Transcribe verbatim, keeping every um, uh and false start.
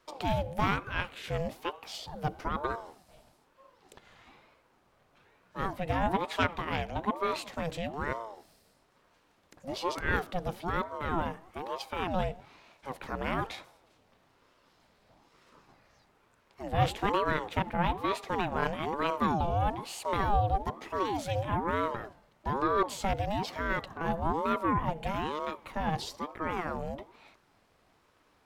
Did that action fix the problem? Well, if we go over to chapter eight, look at verse twenty-one. This is after the flood. Noah and his family have come out. In verse twenty-one, chapter eight, verse twenty-one, and when the Lord smelled the pleasing aroma, the Lord said in his heart, I will never again curse the ground